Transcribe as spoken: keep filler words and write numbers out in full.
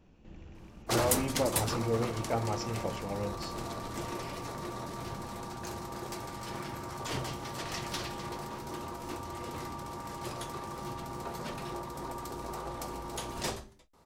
Lorry buat nasi goreng ikan masin for Florence.